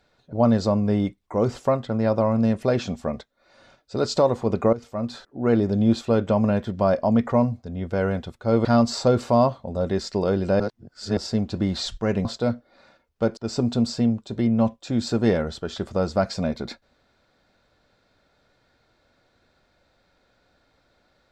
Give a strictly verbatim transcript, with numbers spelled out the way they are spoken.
One is on the growth front and the other on the inflation front. So let's start off with the growth front. Really the news flow dominated by Omicron, the new variant of COVID. Counts so far, although it is still early days, seem to be spreading faster, but the symptoms seem to be not too severe, especially for those vaccinated.